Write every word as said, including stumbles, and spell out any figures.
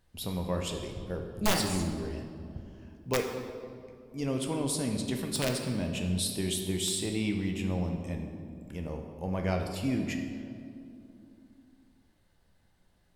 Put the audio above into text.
some of our city, or the yes. city we were in. But, you know, it's one of those things, different size conventions, there's there's city, regional, and, and, you know, oh my God, it's huge.